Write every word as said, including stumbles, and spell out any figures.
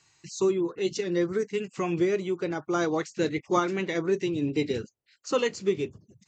show you each and everything from where you can apply, what's the requirement, everything in details. So let's begin.